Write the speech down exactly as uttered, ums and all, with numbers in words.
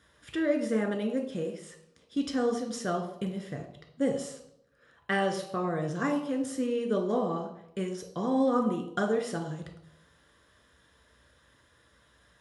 After examining the case, he tells himself, in effect, this: as far as I can see, the law is all on the other side.